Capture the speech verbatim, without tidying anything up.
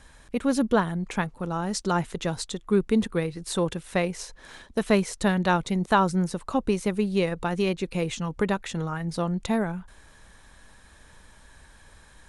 It was a bland, tranquilized, life-adjusted, group-integrated sort of face, the face turned out in thousands of copies every year by the educational production lines on Terra.